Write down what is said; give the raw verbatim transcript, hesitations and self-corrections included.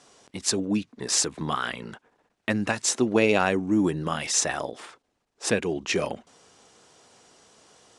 It's a weakness of mine, and that's the way I ruin myself," said old Joe.